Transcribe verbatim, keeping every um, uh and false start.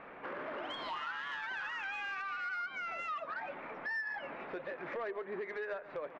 So, Frank, what do you think of it that time?